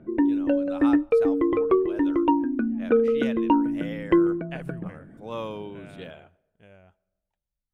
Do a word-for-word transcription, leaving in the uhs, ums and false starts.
you know, in the hot South Florida weather. Yeah, she had it in her hair, everywhere, her clothes, yeah. yeah.